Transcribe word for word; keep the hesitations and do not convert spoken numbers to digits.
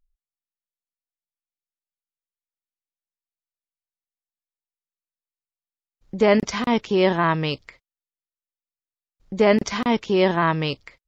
Dentalkeramik, Dentalkeramik.